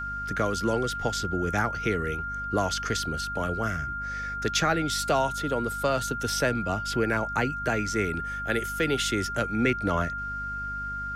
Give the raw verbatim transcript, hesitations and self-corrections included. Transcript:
to go as long as possible without hearing Last Christmas by Wham. The challenge started on the first of December, so we're now eight days in, and it finishes at midnight